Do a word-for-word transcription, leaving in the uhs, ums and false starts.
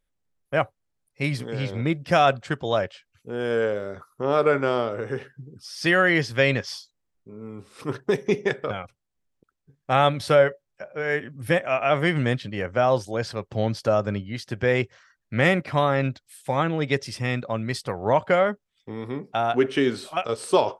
Yeah. He's yeah. he's mid-card Triple H. Yeah. I don't know. Serious Venus. Mm. yeah. No. Um, so uh, I've even mentioned here, Val's less of a porn star than he used to be. Mankind finally gets his hand on Mister Rocco. Mm-hmm. Uh, Which is I, a sock.